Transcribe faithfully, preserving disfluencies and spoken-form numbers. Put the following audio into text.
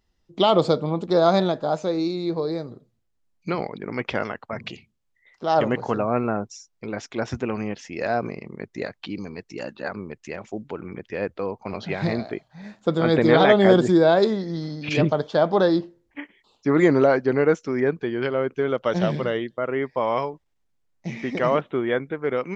Claro, o sea, tú no te quedabas en la casa ahí jodiendo. No, yo no me quedaba en la aquí. Yo Claro, me pues sí. colaba en las, en las clases de la universidad, me metía aquí, me metía allá, me metía en fútbol, me metía de todo, conocía gente, O sea, te mantenía metías en a la la calle. universidad y, y a parchar por ahí. Sí, porque no la- yo no era estudiante, yo solamente me la pasaba por ahí para arriba y para abajo, picaba estudiante, pero mm,